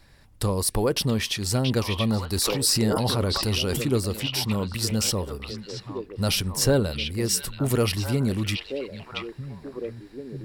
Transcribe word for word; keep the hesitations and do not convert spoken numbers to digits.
To społeczność zaangażowana w dyskusję o charakterze filozoficzno-biznesowym. Naszym celem jest uwrażliwienie ludzi